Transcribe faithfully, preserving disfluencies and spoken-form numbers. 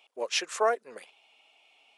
What should frighten me?